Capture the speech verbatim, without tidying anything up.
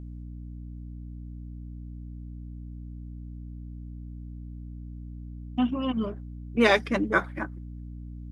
Mhm. Yeah, can go. Yeah.